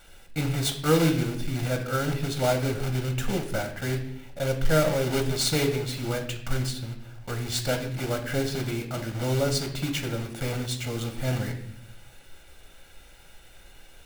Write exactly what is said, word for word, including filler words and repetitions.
In his early youth he had earned his livelihood in a tool factory, and apparently with his savings he went to Princeton, where he studied electricity under no less a teacher than the famous Joseph Henry.